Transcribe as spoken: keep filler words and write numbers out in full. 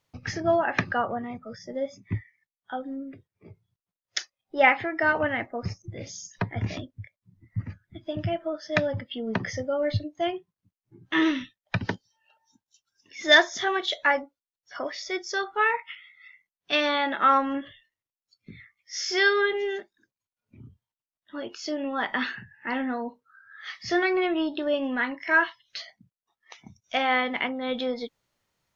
weeks ago. I forgot when I posted this. Um, yeah, I forgot when I posted this. I think. I think I posted it like a few weeks ago or something. So that's how much I posted so far. And um, soon. Wait, soon what? Uh, I don't know. Soon I'm gonna be doing Minecraft, and I'm gonna do the